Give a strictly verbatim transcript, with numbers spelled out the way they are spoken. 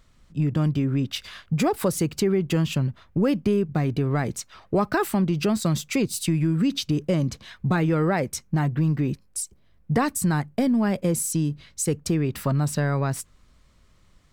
you don dey reach. Drop for Secretariat Junction wey dey by the right. Waka from the Johnson straight till you reach the end. By your right na Green Gate. That's na N Y S C Secretariat for Nasarawa State.